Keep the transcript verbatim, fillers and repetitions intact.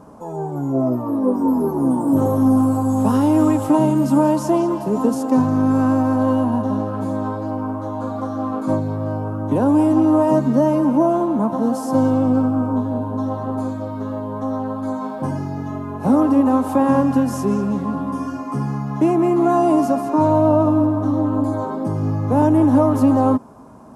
Fiery flames rise into the sky, glowing red they warm up the soul, holding our fantasy, beaming rays of hope, burning holes in our